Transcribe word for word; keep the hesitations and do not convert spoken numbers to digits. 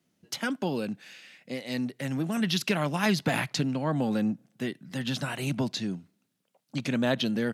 temple, and and and we want to just get our lives back to normal, and they, they're just not able to. You can imagine they're